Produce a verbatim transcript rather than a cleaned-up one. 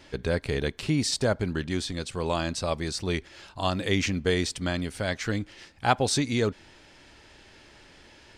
a decade, a key step in reducing its reliance, obviously, on Asian-based manufacturing. Apple C E O